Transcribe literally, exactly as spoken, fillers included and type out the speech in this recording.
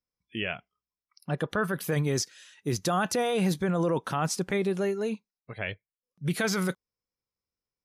Yeah. Like a perfect thing is, is Dante has been a little constipated lately. Okay. Because of the